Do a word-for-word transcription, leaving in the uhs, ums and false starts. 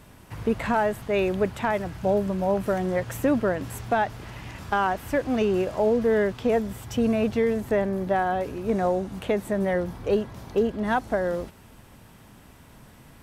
because they would kind of bowl them over in their exuberance. But uh, certainly older kids, teenagers, and uh, you know, kids in their eight, eight and up are